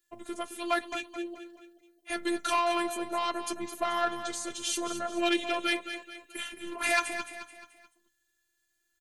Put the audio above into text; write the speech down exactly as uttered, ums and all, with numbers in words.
Because I feel like I've been calling for Robert to be fired in just such a short amount of money, you know, they, they, they, they, they, they, they, they,